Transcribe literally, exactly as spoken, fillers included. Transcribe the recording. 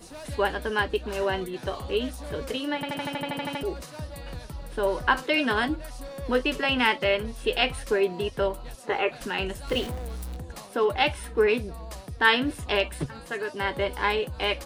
one, automatic may one dito, okay? So, three minus two. So, after nun, multiply natin si x squared dito sa x minus three. So, x squared times x, ang sagot natin ay x